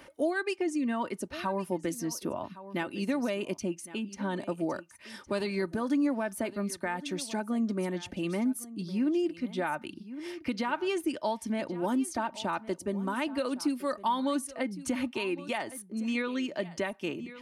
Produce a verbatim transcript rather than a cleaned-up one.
or because you know it's a powerful business tool. Now, either way, it takes a ton of work. Whether you're building your website from scratch or struggling to manage payments, you need Kajabi. Kajabi is the ultimate one-stop shop that's been my go-to for almost a decade. Yes, nearly a decade.